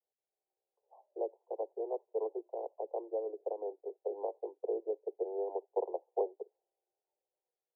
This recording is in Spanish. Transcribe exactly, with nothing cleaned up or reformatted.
La excavación arqueológica ha cambiado ligeramente esta imagen previa que teníamos por las fuentes.